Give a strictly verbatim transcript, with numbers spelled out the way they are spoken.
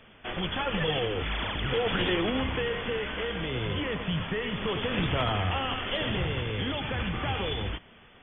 Escuchando W T C M dieciséis ochenta A M, localizado